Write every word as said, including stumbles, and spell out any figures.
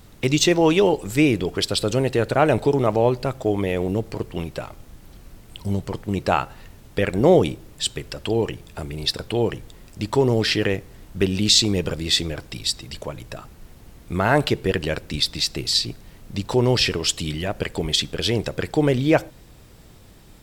E dicevo, io vedo questa stagione teatrale ancora una volta come un'opportunità, un'opportunità per noi spettatori, amministratori, di conoscere bellissimi e bravissimi artisti di qualità, ma anche per gli artisti stessi di conoscere Ostiglia per come si presenta, per come li